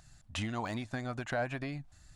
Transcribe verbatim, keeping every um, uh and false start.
Do you know anything of the tragedy?